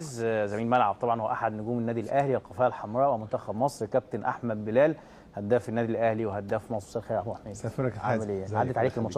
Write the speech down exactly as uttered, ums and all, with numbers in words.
زميل ملعب طبعا هو احد نجوم النادي الاهلي القافله الحمراء ومنتخب مصر، كابتن احمد بلال هداف النادي الاهلي وهداف مصر. مساء الخير يا ابو حميد. عامل ايه؟ عدت عليك الماتشات